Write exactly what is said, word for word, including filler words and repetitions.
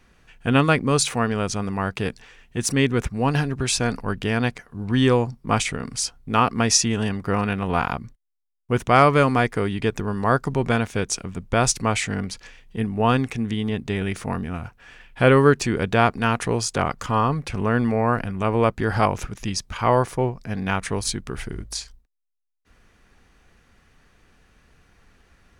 And unlike most formulas on the market, it's made with one hundred percent organic, real mushrooms, not mycelium grown in a lab. With BioVail Myco, you get the remarkable benefits of the best mushrooms in one convenient daily formula. Head over to adapt naturals dot com to learn more and level up your health with these powerful and natural superfoods.